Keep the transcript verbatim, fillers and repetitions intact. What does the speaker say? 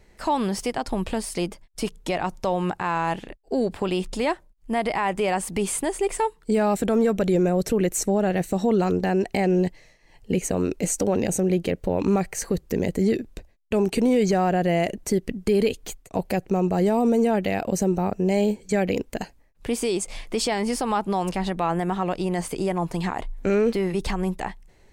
konstigt att hon plötsligt tycker att de är opålitliga när det är deras business liksom. Ja, för de jobbade ju med otroligt svårare förhållanden än liksom Estonia som ligger på max sjuttio meter djup. De kunde ju göra det typ direkt och att man bara ja men gör det och sen bara nej, gör det inte. Precis, det känns ju som att någon kanske bara nej men hallå Ines, det är någonting här. Mm. Du, vi kan inte.